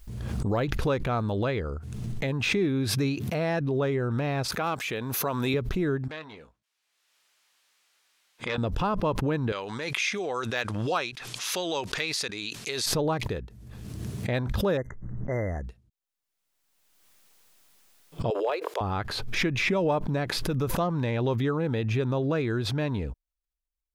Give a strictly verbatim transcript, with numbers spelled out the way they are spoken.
Right-click on the layer and choose the Add Layer Mask option from the appeared menu. In the pop-up window, make sure that white full opacity is selected and click Add. A white box should show up next to the thumbnail of your image in the Layers menu.